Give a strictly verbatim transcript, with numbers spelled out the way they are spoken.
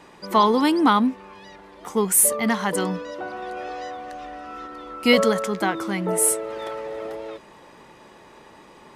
following Mum, close in a huddle. Good little ducklings.